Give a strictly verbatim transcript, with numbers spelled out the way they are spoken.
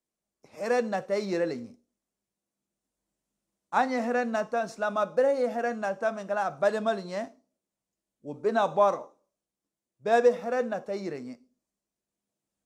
heren nata yirele anya heren nata islama bere heren nata mengala balemal nye wo bena baro bebe heren nata yire